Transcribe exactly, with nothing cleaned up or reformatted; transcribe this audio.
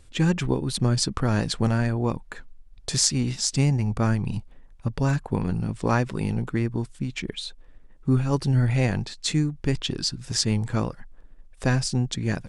Judge what was my surprise when I awoke, to see standing by me a black woman of lively and agreeable features, who held in her hand two bitches of the same color, fastened together.